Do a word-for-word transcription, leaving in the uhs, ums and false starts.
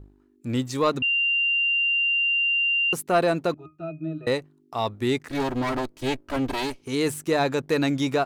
ನಿಜ್ವಾದ್ ಅಂತ ಗೊತ್ತಾದ್ಮೇಲೆ ಆ ಬೇಕ್ರಿಯೋರ್ ಮಾಡೋ ಕೇಕ್ ಕಂಡ್ರೆ ಹೇಸ್ಗೆ ಆಗತ್ತೆ ನಂಗೀಗ.